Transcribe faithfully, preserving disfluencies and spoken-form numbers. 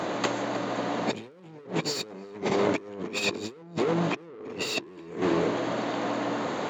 Реальные пацаны, первый сезон, первая серия.